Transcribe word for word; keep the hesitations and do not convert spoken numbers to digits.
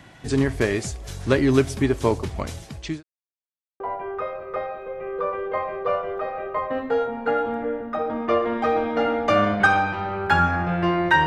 in your face, let your lips be the focal point. Choose